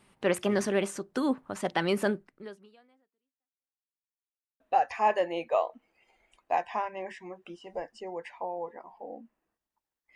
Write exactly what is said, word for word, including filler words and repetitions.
pero es que no solo eres tú, o sea, también son los millones de把他的那个把他那个什么笔记本借我抄，然后